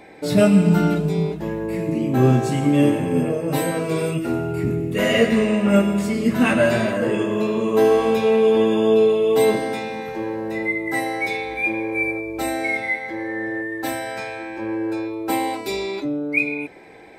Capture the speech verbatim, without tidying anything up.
참 그리워지면 그때도 묻지 않아요.